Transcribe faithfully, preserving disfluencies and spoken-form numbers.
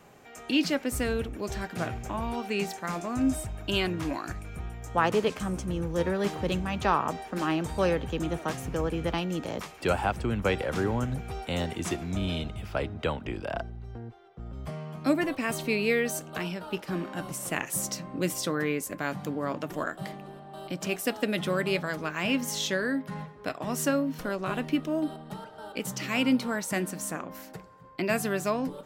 Each episode, we'll talk about all these problems and more. Why did it come to me literally quitting my job from my employer to give me the flexibility that I needed? Do I have to invite everyone? And is it mean if I don't do that? Over the past few years, I have become obsessed with stories about the world of work. It takes up the majority of our lives, sure, but also, for a lot of people, it's tied into our sense of self. And as a result,